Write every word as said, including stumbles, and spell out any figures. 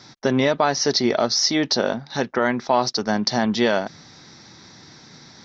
The nearby city of Ceuta had grown faster than Tangier.